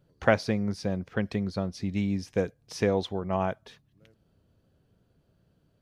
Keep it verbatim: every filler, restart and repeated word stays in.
pressings and printings on C Ds that sales were not